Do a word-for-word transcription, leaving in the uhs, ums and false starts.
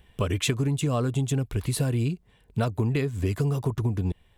పరీక్ష గురించి ఆలోచించిన ప్రతిసారీ నా గుండె వేగంగా కొట్టుకుంటుంది.